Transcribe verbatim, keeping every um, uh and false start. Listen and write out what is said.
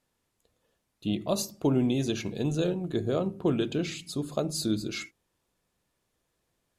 Die Ostpolynesischen Inseln gehören politisch zu Französisch.